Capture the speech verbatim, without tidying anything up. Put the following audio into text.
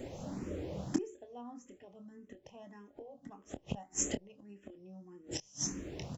This allows the government to tear down old blocks of flats to make way for new ones.